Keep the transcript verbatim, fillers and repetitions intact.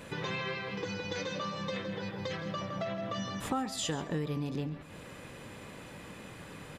Farsça öğrenelim.